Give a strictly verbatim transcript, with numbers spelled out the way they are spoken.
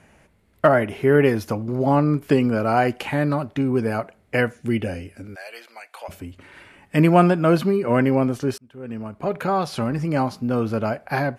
All right, here it is. The one thing that I cannot do without every day, and that is my coffee. Anyone that knows me or anyone that's listened to any of my podcasts or anything else knows that I